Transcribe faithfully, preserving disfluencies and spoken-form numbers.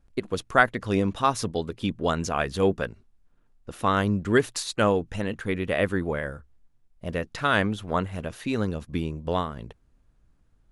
It was practically impossible to keep one's eyes open. The fine drift snow penetrated everywhere, and at times one had a feeling of being blind.